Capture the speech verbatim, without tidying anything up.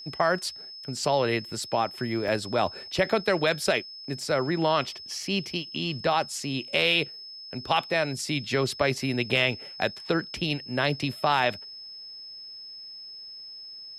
parts, consolidated the spot for you as well. Check out their website. It's uh, relaunched, C T E dot C A, and pop down and see Joe Spicy and the gang at thirteen ninety-five